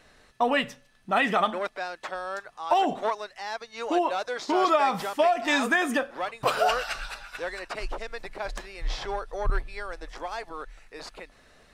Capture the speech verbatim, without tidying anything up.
Oh, wait. Now he's got him. Northbound turn on oh. Cortland Avenue. Who, Another suspect who the fuck is this guy? Running for it. They're going to take him into custody in short order here, and the driver is con